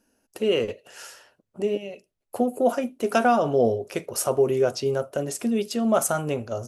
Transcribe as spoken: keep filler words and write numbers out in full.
で、で、高校入ってからはもう結構サボりがちになったんですけど、一応まあさんねんかん